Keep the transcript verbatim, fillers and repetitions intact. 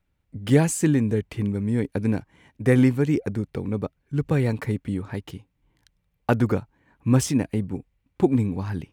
Gas cylinder ꯊꯤꯟꯕ ꯃꯤꯑꯣꯏ ꯑꯗꯨꯅ ꯗꯦꯂꯤꯚꯔꯤ ꯑꯗꯨ ꯇꯧꯅꯕ ꯂꯨꯄꯥ ꯌꯥꯡꯈꯩ ꯄꯤꯌꯨ ꯍꯥꯏꯈꯤ, ꯑꯗꯨꯒ ꯃꯁꯤꯅ ꯑꯩꯕꯨ ꯄꯨꯛꯅꯤꯡ ꯋꯥꯍꯜꯂꯤ꯫